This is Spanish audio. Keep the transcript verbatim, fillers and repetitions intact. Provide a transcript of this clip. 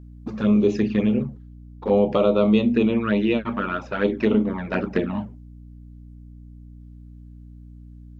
gustan de ese género, como para también tener una guía para saber qué recomendarte, ¿no?